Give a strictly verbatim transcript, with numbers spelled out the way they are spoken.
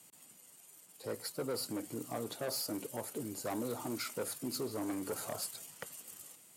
Texte des Mittelalters sind oft in Sammelhandschriften zusammengefasst.